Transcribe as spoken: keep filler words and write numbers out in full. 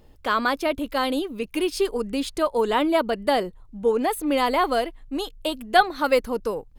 कामाच्या ठिकाणी विक्रीची उद्दिष्टं ओलांडल्याबद्दल बोनस मिळाल्यावर मी एकदम हवेत होतो.